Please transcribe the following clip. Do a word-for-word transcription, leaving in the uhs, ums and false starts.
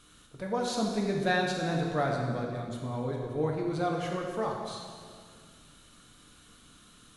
But there was something advanced and enterprising about young Smallways before he was out of short frocks.